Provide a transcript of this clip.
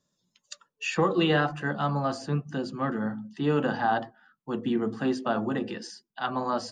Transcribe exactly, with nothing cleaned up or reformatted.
Shortly after Amalasuntha's murder, Theodahad would be replaced by Witiges, Amalasuntha's